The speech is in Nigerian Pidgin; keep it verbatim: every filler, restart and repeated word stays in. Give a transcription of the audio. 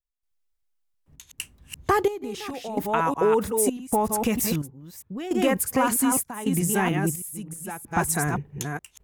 Tade dey show off our old teapot kettles wey get classy style design with zigzag pattern.